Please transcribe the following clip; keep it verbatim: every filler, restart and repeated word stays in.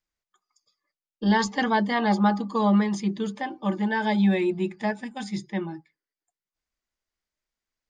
Laster batean asmatuko omen zituzten ordenagailuei diktatzeko sistemak.